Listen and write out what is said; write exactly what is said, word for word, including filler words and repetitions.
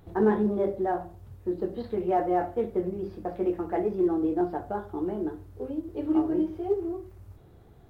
À Marinette, là, je ne sais plus ce que j'y avais appris, elle était venue ici, parce que les Cancalaises, ils l'ont aidé dans sa part quand même. Hein. Oui, et vous les ah, connaissez, oui. vous